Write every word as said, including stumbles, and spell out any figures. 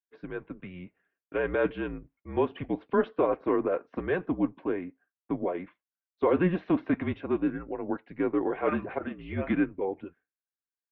Samantha Bee. And I imagine most people's first thoughts are that Samantha would play the wife. So are they just so sick of each other they didn't want to work together, or how did how did you get involved in?